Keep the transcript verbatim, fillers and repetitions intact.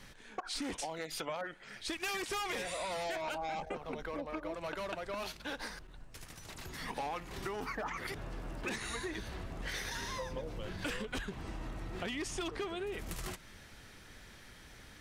Shit! Oh, yeah, survived! Shit, no, he saw me! Yeah. Oh, oh my god, oh my god, oh my god, oh my god! Oh no! Oh my god. Are you still coming in?